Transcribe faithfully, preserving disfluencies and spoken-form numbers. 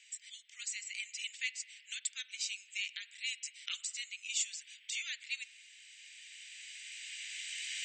whole process and, in fact, not publishing the agreed outstanding issues. Do you agree with